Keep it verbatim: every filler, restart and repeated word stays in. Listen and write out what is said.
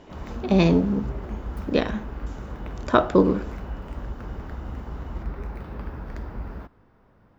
and yeah, thought provo~